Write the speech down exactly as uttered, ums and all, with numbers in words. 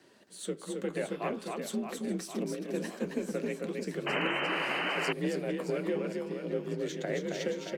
zur Gruppe der Hartzugsinstrumente, das ist ein recht lustiger Name, also wie ein Akkordeon oder wie eine steirische